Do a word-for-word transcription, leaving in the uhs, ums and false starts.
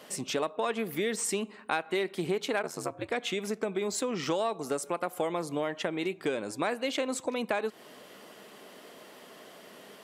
Ela pode vir sim a ter que retirar seus aplicativos e também os seus jogos das plataformas norte-americanas. Mas deixa aí nos comentários